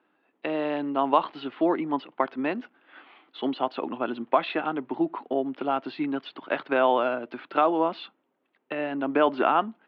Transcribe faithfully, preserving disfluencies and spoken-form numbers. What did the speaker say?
En dan wachtte ze voor iemands appartement. Soms had ze ook nog wel eens een pasje aan de broek om te laten zien dat ze toch echt wel uh, te vertrouwen was. En dan belde ze aan.